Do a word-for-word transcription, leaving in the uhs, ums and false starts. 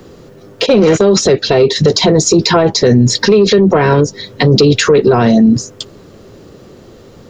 King has also played for the Tennessee Titans, Cleveland Browns, and Detroit Lions.